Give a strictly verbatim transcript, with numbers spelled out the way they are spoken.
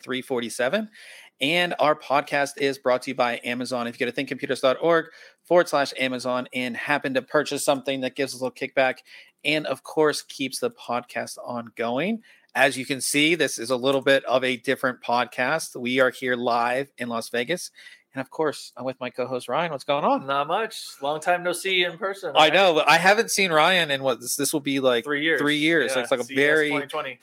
three forty-seven. And our podcast is brought to you by Amazon. If you go to think computers dot org forward slash Amazon and happen to purchase something that gives us a little kickback and, of course, keeps the podcast ongoing. As you can see, this is a little bit of a different podcast. We are here live in Las Vegas. And, of course, I'm with my co-host, Ryan. What's going on? Not much. Long time no see in person. Right? I know. I haven't seen Ryan in what? This, this will be like three years. Three years. Yeah, so it's like a very